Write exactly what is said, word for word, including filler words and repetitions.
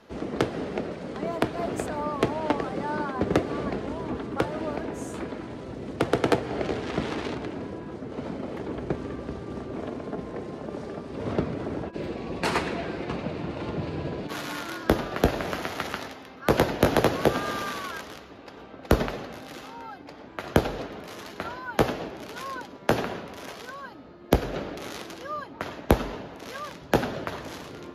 Ayan guys, oh, oh ayan, ayan, oh, fireworks.